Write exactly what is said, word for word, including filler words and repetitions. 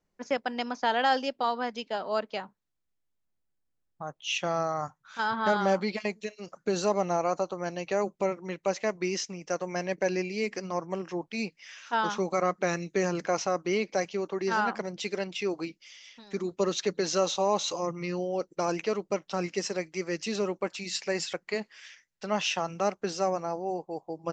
से अपन ने मसाला डाल दिया पाव भाजी का, और क्या। अच्छा। हाँ यार मैं हाँ। भी क्या एक दिन पिज्जा बना रहा था, तो मैंने क्या ऊपर मेरे पास क्या बेस नहीं था, तो मैंने पहले लिए एक नॉर्मल रोटी, हाँ उसको करा पैन पे हल्का सा बेक ताकि वो थोड़ी ऐसे ना हाँ। क्रंची क्रंची हो गई। फिर हम्म। ऊपर उसके पिज्जा सॉस और मेयो डाल के और ऊपर हल्के से रख दिए वेजीज और ऊपर चीज स्लाइस रख के इतना शानदार पिज्जा बना वो, हो हो